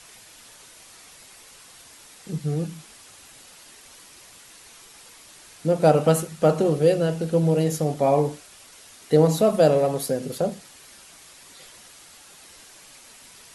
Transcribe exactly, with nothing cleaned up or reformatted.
Uhum. Não, cara, pra, pra tu ver, na época que eu morei em São Paulo, tem uma favela lá no centro, sabe?